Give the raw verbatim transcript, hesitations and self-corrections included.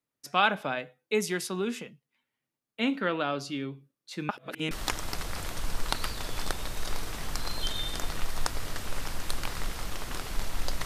Spotify is your solution. Anchor allows you to